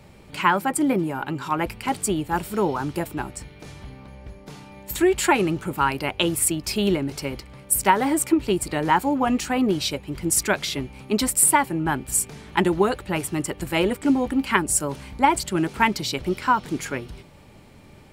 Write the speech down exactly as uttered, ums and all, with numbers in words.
Celf a dylunio yng Ngholeg Caerdydd ar Fro am gyfnod. Through training provider A C T Limited, Stella has completed a Level one traineeship in construction in just seven months, and a work placement at the Vale of Glamorgan Council led to an apprenticeship in carpentry,